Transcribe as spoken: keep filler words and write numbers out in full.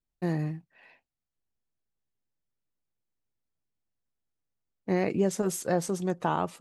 É, é, e essas, essas metáforas.